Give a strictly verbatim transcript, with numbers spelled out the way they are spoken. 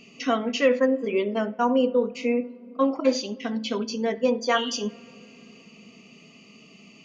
成是分子云的高密度区，崩溃形成球形的电浆形